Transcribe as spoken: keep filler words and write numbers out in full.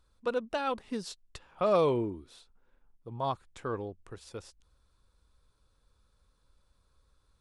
but about his toes, the Mock Turtle persisted.